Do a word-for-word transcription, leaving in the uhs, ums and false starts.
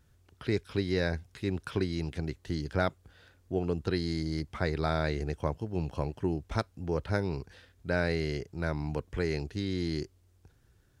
เคลียร์เคลียร์คลีนคลีนกันอีกทีครับวงดนตรีไผ่ลายในความควบคุมของครูพัฒน์บัวทั่งได้นำบทเพลงที่